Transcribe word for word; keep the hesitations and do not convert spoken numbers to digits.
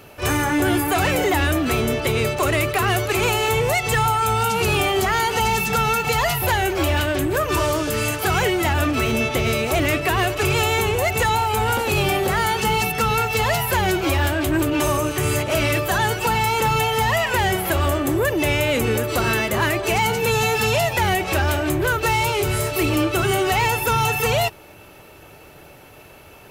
Solamente por capricho y la desconfianza, mi amor. Solamente el capricho y la desconfianza, mi amor. Esas fueron las razones para que mi vida acabe sin tus besos y